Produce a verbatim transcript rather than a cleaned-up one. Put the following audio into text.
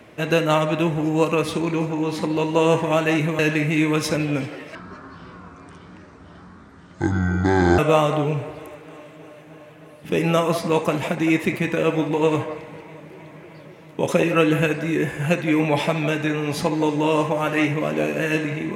عبده ورسوله صلى الله عليه وآله وسلم. أما بعد فإن أصدق الحديث كتاب الله وخير الهدي هدي محمد صلى الله عليه وعلى آله وسلم